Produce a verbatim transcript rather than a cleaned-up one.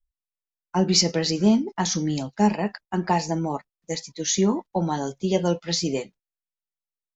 El vicepresident assumia el càrrec en cas de mort, destitució o malaltia del president.